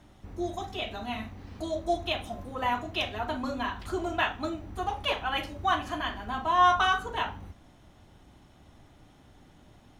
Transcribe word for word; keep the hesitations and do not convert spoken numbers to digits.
กูก็เก็บแล้วไงกูกูเก็บของกูแล้วกูเก็บแล้วแต่มึงอ่ะคือมึงแบบมึงจะต้องเก็บอะไรทุกวันขนาดนั้นนะบ้าป้าคือแบบ